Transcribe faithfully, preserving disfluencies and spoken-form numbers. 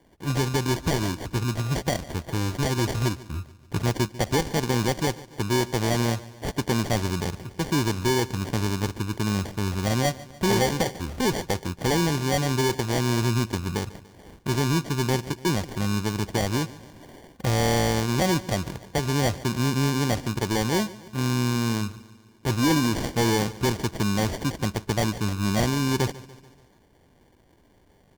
idzie zgodnie z planem, a tych ludzi wystarczy, czy znajdą się chętni. To znaczy ta pierwsza organizacja to było powołanie stu komisarzy wyborczych. To się już odbyło, komisarze wyborcy wykonują swoje zadania. Tu jest spokój, tu jest spokój. Kolejną zmianą było powołanie urzędników wyborczych. Urzędnicy wyborcy u nas, przynajmniej we Wrocławiu, Eee, mamy standard, także nie ma, tym, nie, nie ma z tym problemu. Hmm, podjęli już swoje pierwsze czynności, skontaktowali się z gminami i roz...